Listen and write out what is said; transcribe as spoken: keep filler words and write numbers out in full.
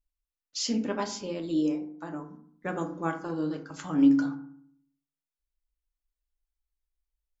Sempre va ser aliè, però, l'avantguarda dodecafònica.